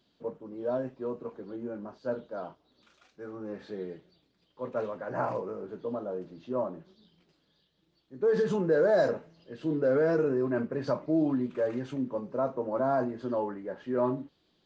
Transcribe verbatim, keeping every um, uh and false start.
oportunidades que otros que viven más cerca de donde se corta el bacalao, de donde se toman las decisiones. Entonces es un deber, es un deber de una empresa pública y es un contrato moral y es una obligación